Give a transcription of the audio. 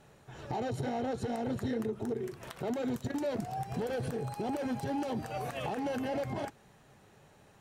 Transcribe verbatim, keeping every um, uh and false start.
அரசு அரசு அரசு என்று கூறி நமது சின்னம் முரசு, நமது சின்னம் அண்ணன் எடப்பாடி